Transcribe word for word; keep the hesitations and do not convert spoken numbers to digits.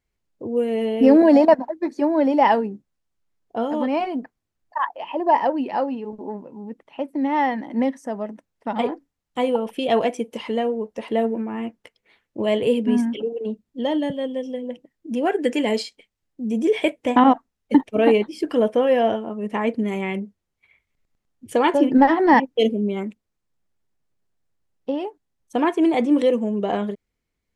و يوم وليلة، بحب في يوم وليلة قوي. اه أغنية حلوة قوي قوي، و- و- وتحس انها نغصة برضه، أي... فاهمة؟ ايوه، وفي اوقات بتحلو وبتحلو معاك، وقال ايه امم. بيسألوني، لا لا لا لا لا لا، دي وردة، دي العشق، دي دي الحتة اه. الطرية، دي شوكولاتاية بتاعتنا يعني. سمعتي مين مهما قديم غيرهم يعني؟ ايه. سمعتي مين قديم غيرهم بقى؟